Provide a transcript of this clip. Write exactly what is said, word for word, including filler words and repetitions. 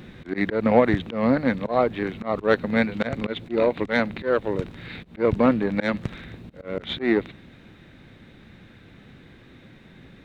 He doesn't know what he's doing, and Elijah is not recommending that. And let's be awful damn careful that Bill Bundy and them uh, see if